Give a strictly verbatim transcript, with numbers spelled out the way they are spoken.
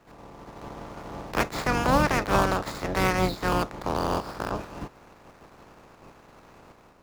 Почему ребенок себя ведет плохо?